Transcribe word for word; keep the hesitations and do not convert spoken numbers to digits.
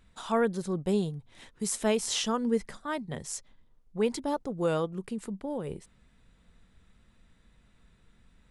horrid little being, whose face shone with kindness, went about the world looking for boys.